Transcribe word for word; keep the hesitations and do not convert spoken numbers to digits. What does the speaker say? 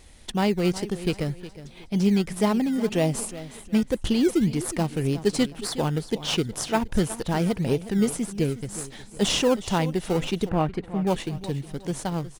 my way to the figure, and in examining the dress, made the pleasing discovery that it was one of the chintz wrappers that I had made for Missus Davis a short time before she departed from Washington for the South.